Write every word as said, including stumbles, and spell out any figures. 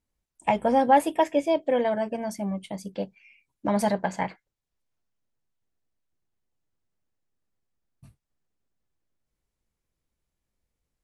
Hay cosas básicas que sé, pero la verdad que no sé mucho, así que vamos a repasar.